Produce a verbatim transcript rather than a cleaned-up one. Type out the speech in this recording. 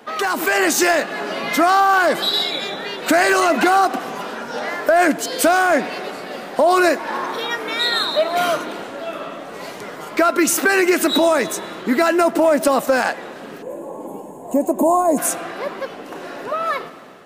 Now finish it! Drive! Cradle him, Gump! There, turn! Hold it! Gumpy, spin and get some points! You got no points off that! Get the points!